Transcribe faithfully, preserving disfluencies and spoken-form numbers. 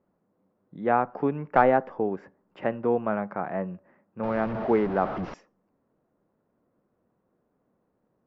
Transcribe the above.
Ya Kun Kaya Toast Chendol Melaka and Nonya Kueh Lapis